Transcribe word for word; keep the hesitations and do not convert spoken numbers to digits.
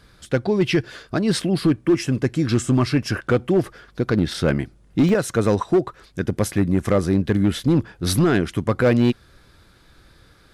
Стаковича они слушают точно таких же сумасшедших котов, как они сами. И я, сказал Хок, это последняя фраза интервью с ним, знаю, что пока они...